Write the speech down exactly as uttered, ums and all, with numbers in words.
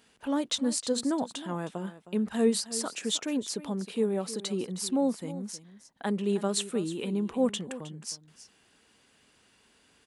Politeness does not, however, impose such restraints upon curiosity in small things and leave us free in important ones.